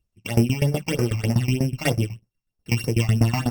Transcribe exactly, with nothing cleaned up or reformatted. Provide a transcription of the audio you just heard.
Y ahí viene que hay una calle que se llama